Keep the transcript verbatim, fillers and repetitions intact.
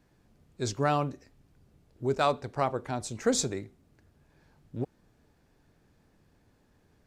is ground without the proper concentricity,